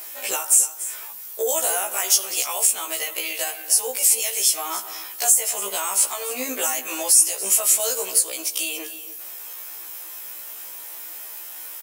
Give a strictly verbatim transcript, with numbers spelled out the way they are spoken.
Platz. Oder weil schon die Aufnahme der Bilder so gefährlich war, dass der Fotograf anonym bleiben musste, um Verfolgung zu entgehen.